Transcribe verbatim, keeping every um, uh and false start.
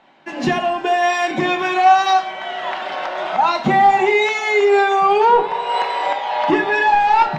Gentlemen, give it up. I can't hear you. Give it up.